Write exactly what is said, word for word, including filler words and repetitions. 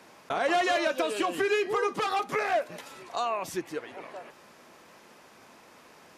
Aïe aïe aïe, attention Philippe, le parapet. Ah, c'est terrible.